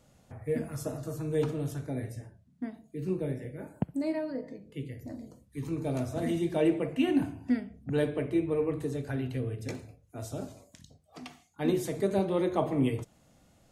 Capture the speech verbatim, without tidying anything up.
हे असं आता समजा इथून असा करायचा, इथून करायचंय का? नाही, राहू देते. ठीक आहे, इथून करा असा. ही जी काळी पट्टी आहे ना, ब्लॅक पट्टी बरोबर त्याच्या खाली ठेवायचं असं, आणि शक्यता दोरे कापून घ्यायचं.